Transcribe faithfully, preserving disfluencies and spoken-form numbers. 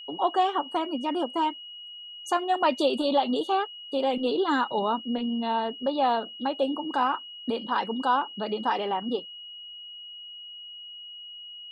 cũng ok, học thêm thì cho đi học thêm. Xong nhưng mà chị thì lại nghĩ khác. Chị lại nghĩ là ủa mình uh, bây giờ máy tính cũng có, điện thoại cũng có, và điện thoại để làm gì?